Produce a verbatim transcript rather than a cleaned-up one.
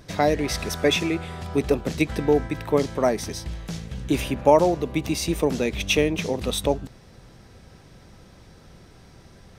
high risk, especially with unpredictable Bitcoin prices. If he borrowed the B T C from the exchange or the stock